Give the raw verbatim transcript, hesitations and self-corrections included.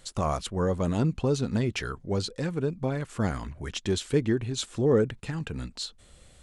thoughts were of an unpleasant nature was evident by a frown which disfigured his florid countenance.